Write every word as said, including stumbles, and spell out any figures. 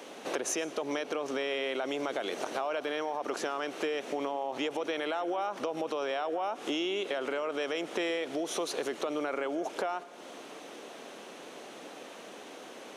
trescientos metros de la misma caleta. Ahora tenemos aproximadamente unos diez botes en el agua, dos motos de agua y alrededor de veinte buzos efectuando una rebusca